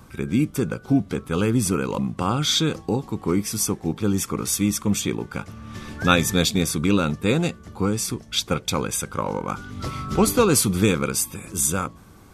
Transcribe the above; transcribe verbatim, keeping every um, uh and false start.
kredite da kupe televizore lampaše oko kojih su se okupljali skoro svi iz komšiluka. Najsmešnije su bile antene koje su štrčale sa krovova. Postojale su dve vrste. Za